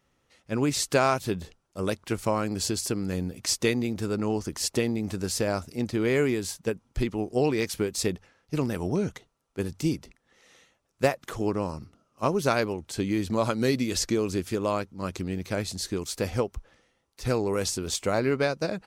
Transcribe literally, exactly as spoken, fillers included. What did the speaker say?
And we started electrifying the system, then extending to the north, extending to the south, into areas that people, all the experts said, it'll never work, but it did. That caught on. I was able to use my media skills, if you like, my communication skills, to help tell the rest of Australia about that.